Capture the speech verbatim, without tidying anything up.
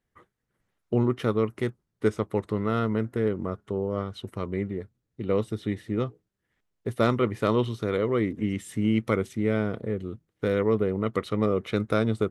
Un luchador que desafortunadamente mató a su familia y luego se suicidó. Estaban revisando su cerebro y, y sí parecía el cerebro de una persona de ochenta años de